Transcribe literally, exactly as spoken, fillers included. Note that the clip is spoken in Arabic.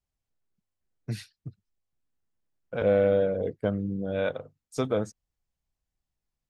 آه كان آه تصدق